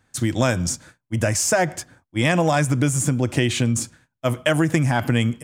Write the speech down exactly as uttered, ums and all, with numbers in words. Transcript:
Suite lens. We dissect, we analyze the business implications of everything happening